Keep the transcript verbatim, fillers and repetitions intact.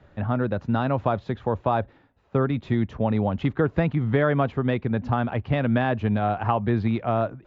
nine hundred, that's nine oh five, six four five, three two two one. Chief Gert, thank you very much for making the time. I can't imagine uh, how busy uh,